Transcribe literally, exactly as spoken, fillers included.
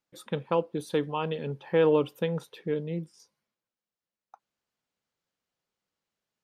can help you save money and tailor things to your needs.